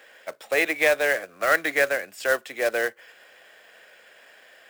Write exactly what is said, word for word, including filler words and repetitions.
play together and learn together and serve together.